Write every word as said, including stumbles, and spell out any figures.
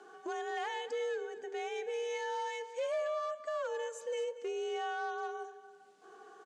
What'll I do with the baby, oh, if he won't go to sleep, oh?